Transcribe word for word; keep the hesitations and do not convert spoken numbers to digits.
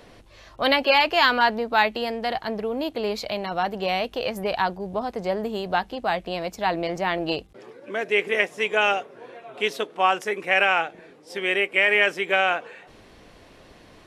उन्होंने कहा कि आम आदमी पार्टी अंदर अंदरूनी कलेश इन्ना वध गया है कि इसके आगू बहुत जल्द ही बाकी पार्टियों में रल मिल जाएंगे। मैं देख रहा सीगा कि सुखपाल सिंह खैरा सवेरे कह रहा सीगा